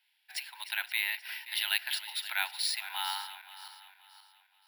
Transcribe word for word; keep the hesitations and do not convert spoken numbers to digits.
psychoterapie a že lékařskou zprávu si má